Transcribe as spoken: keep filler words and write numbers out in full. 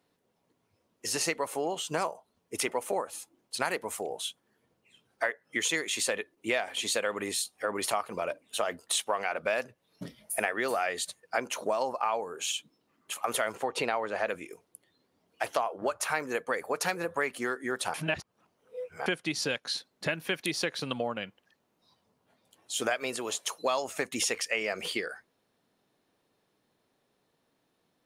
Is this April Fool's? No, it's April fourth. It's not April Fool's. Are, you're serious? She said, yeah. She said, everybody's, everybody's talking about it. So I sprung out of bed and I realized I'm twelve hours. I'm sorry. I'm fourteen hours ahead of you. I thought, what time did it break? What time did it break your, your time? fifty-six, ten fifty-six in the morning. So that means it was twelve fifty-six a m here.